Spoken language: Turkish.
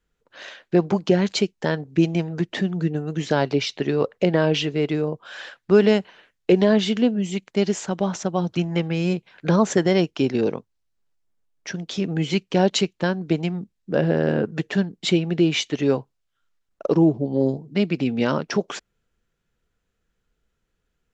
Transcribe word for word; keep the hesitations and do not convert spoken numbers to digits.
Ve bu gerçekten benim bütün günümü güzelleştiriyor, enerji veriyor. Böyle enerjili müzikleri sabah sabah dinlemeyi dans ederek geliyorum. Çünkü müzik gerçekten benim eee, bütün şeyimi değiştiriyor. Ruhumu, ne bileyim ya, çok